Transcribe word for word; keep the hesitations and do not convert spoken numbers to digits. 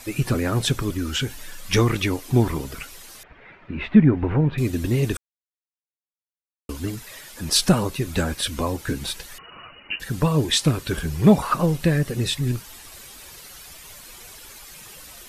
de Italiaanse producer Giorgio Moroder. Die studio bevond zich in de benedenverdieping, een staaltje Duitse bouwkunst. Het gebouw staat er nog altijd en is nu een